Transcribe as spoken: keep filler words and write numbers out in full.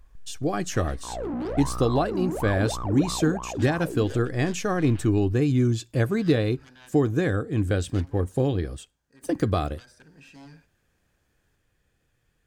SWI-Charts. It's the lightning-fast research, data filter, and charting tool they use every day for their investment portfolios. Think about it.